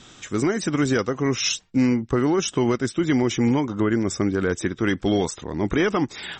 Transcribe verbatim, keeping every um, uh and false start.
Вы знаете, друзья, так уж повелось, что в этой студии мы очень много говорим, на самом деле, о территории полуострова. Но при этом